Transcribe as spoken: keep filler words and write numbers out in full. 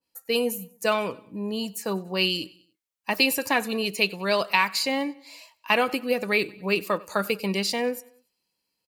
things don't need to wait. I think sometimes we need to take real action. I don't think we have to wait, wait for perfect conditions.